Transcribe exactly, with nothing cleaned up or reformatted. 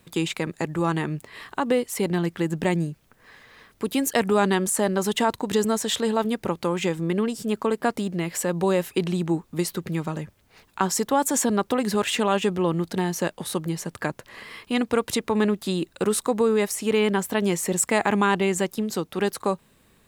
protějškem Erdoganem, aby sjednali klid zbraní. Putin s Erdoganem se na začátku března sešli hlavně proto, že v minulých několika týdnech se boje v Idlíbu vystupňovaly. A situace se natolik zhoršila, že bylo nutné se osobně setkat. Jen pro připomenutí, Rusko bojuje v Sýrii na straně syrské armády, zatímco Turecko